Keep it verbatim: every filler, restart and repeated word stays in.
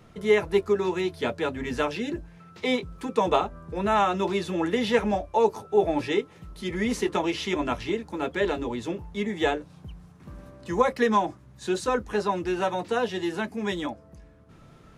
intermédiaire décoloré qui a perdu les argiles. Et tout en bas, on a un horizon légèrement ocre-orangé qui lui s'est enrichi en argile qu'on appelle un horizon illuvial. Tu vois Clément, ce sol présente des avantages et des inconvénients.